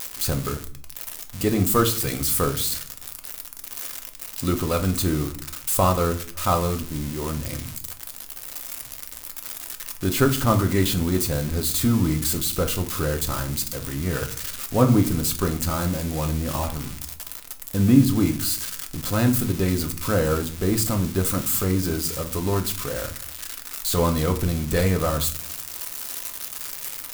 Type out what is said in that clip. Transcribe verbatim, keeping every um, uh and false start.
December. Getting first things first. Luke eleven two. Father, hallowed be your name. The church congregation we attend has two weeks of special prayer times every year, one week in the springtime and one in the autumn. In these weeks, the plan for the days of prayer is based on the different phrases of the Lord's Prayer. So on the opening day of our